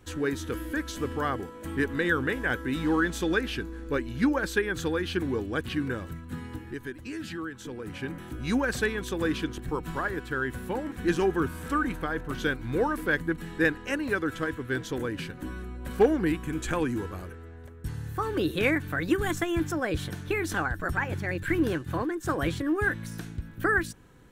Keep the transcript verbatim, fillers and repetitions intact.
ways to fix the problem. It may or may not be your insulation, but U S A Insulation will let you know. If it is your insulation, U S A Insulation's proprietary foam is over thirty-five percent more effective than any other type of insulation. Foamy can tell you about it. Foamy here for U S A Insulation. Here's how our proprietary premium foam insulation works. First,